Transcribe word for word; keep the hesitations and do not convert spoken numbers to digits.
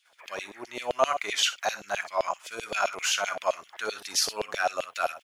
A Uniónak és ennek a fővárosában tölti szolgálatát